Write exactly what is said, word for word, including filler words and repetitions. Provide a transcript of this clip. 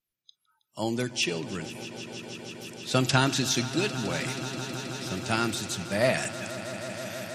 on their children. Sometimes it's a good way. Sometimes it's bad.